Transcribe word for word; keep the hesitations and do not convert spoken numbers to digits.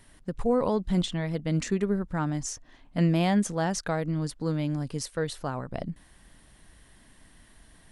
The poor old pensioner had been true to her promise, and man's last garden was blooming like his first flower bed.